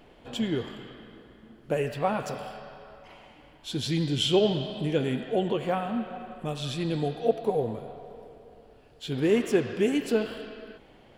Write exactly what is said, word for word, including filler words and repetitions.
natuur, bij het water. Ze zien de zon niet alleen ondergaan, maar ze zien hem ook opkomen. Ze weten beter